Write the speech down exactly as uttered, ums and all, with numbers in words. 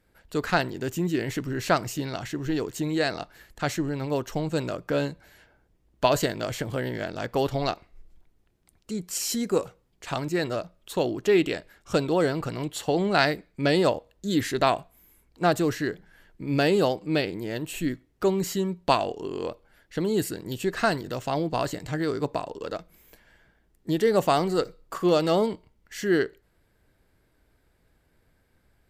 就看你的经纪人是不是上心了，是不是有经验了，他是不是能够充分的跟保险的审核人员来沟通了。第七个常见的错误，这一点很多人可能从来没有意识到，那就是没有每年去更新保额。什么意思？你去看你的房屋保险，它是有一个保额的，你这个房子可能是